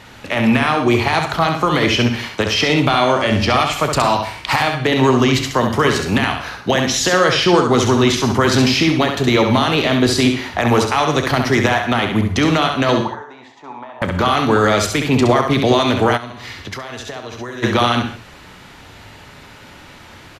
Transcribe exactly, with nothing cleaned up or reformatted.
And now we have confirmation that Shane Bauer and Josh Fattal have been released from prison. Now, when Sarah Short was released from prison, she went to the Omani embassy and was out of the country that night. We do not know where these two men have gone. We're uh, speaking to our people on the ground to try and establish where they've gone.